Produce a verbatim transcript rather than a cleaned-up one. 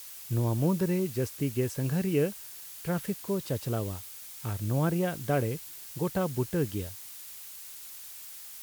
ᱱᱚᱣᱟ ᱢᱩᱫᱽᱨᱮ ᱡᱟᱹᱥᱛᱤ ᱜᱮ ᱥᱟᱸᱜᱷᱟᱨᱤᱭᱟᱹ ᱴᱨᱟᱯᱷᱤᱠ ᱠᱚ ᱪᱟᱪᱞᱟᱣᱼᱟ ᱟᱨ ᱱᱚᱣᱟ ᱨᱮᱭᱟᱜ ᱫᱟᱲᱮ ᱜᱚᱴᱟᱵᱩᱴᱟᱹ ᱜᱮᱭᱟ ᱾